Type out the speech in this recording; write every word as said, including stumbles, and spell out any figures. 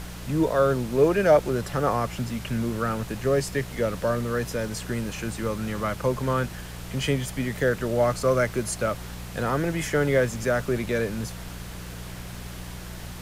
you are loaded up with a ton of options. You can move around with the joystick. You got a bar on the right side of the screen that shows you all the nearby Pokemon. You can change the speed your character walks, all that good stuff. And I'm going to be showing you guys exactly how to get it in this